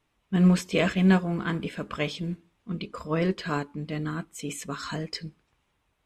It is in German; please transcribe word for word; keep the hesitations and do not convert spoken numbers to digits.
Man muss die Erinnerung an die Verbrechen und die Gräueltaten der Nazis wachhalten.